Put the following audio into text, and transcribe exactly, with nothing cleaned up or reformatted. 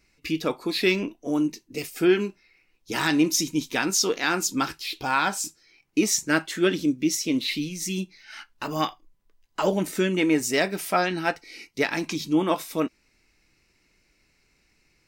Peter Cushing. Und der Film, ja, nimmt sich nicht ganz so ernst, macht Spaß, ist natürlich ein bisschen cheesy, aber auch ein Film, der mir sehr gefallen hat, der eigentlich nur noch von